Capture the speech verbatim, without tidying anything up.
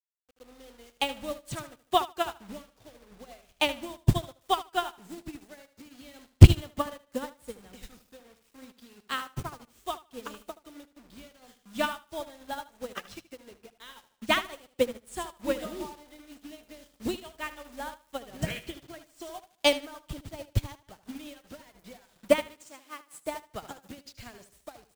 And we'll turn the fuck up. One corner way. And we'll pull the fuck up. Ruby red D M. Peanut butter guts in them. If you're feeling freaky, I'll probably fuck in it. I fuck them and forget them. Y'all fall in love with it. I kick a nigga out. Y'all lay up in the tub with them. Harder than these niggas. We don't got no love for them. Let's can play salt and Mel can play pepper. Me a bad job. That bitch a hot stepper. A bitch kinda spicy.